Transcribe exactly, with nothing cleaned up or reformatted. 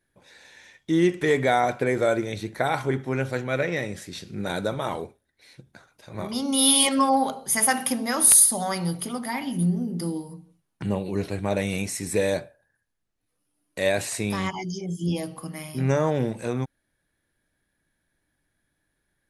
E pegar três horinhas de carro e ir por Lençóis Maranhenses. Nada mal. Tá mal. Menino, você sabe que é meu sonho, que lugar lindo, Não, o Lençóis Maranhenses é, é assim. paradisíaco, né? Não, eu não